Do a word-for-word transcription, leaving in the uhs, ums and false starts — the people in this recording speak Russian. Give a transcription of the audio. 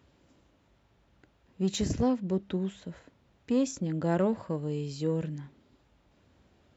вячеслав бутусов песня гороховые зерна